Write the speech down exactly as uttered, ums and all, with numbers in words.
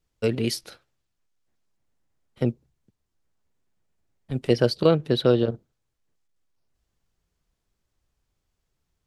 Estoy listo. Em- ¿Empiezas tú o empiezo yo?